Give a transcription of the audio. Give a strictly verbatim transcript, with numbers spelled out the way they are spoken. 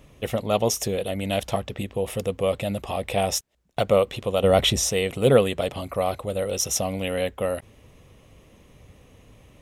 different levels to it. I mean, I've talked to people for the book and the podcast about people that are actually saved literally by punk rock, whether it was a song lyric or